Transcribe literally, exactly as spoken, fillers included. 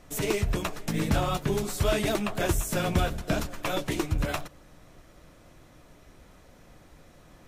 स्वयं कस्समर्थ कवीन्द्र